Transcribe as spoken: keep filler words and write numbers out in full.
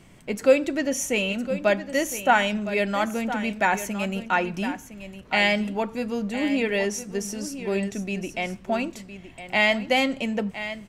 It's going to be the same, but this same, time but we are not going to be passing any I D. And what we will do and here is, this is going to be the endpoint. And then in the